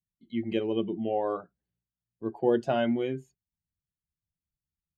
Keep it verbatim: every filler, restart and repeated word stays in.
you can get a little bit more record time with.